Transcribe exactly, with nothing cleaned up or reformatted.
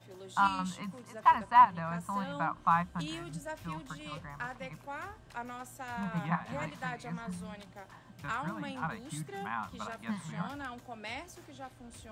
Um, it's, it's kind of sad though, it's only about five hundred E o desafio de adequar a nossa realidade amazônica a uma indústria que já funciona, a um comércio que já funciona.